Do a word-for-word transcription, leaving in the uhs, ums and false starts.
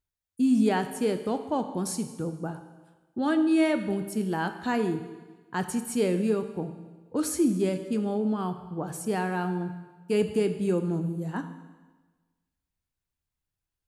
iyì àti ẹ̀tọ́ kọ̀ọ̀kan sì dọ́gba. Wọ́n ní ẹ̀bùn ti làákàyè àti ti ẹ̀rí ọkàn, ó sì yẹ kí wọn ó máa hùwà sí ara wọn gẹ́gẹ́ bí ọmọ ìyá.